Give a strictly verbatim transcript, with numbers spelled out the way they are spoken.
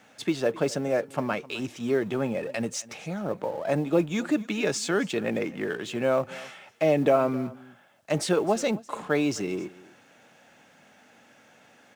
speeches. I play something that, from my eighth year doing it, and it's terrible. And like, you could be a surgeon in eight years, you know? And, um, and so it wasn't crazy.